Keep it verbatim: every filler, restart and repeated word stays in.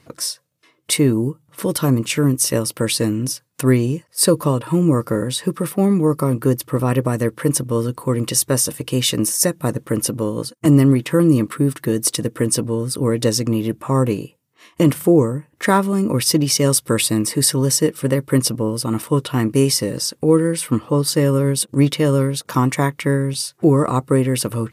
two. Full-time insurance salespersons. three. So-called home workers who perform work on goods provided by their principals according to specifications set by the principals and then return the improved goods to the principals or a designated party. And four. Traveling or city salespersons who solicit for their principals on a full-time basis orders from wholesalers, retailers, contractors, or operators of hotels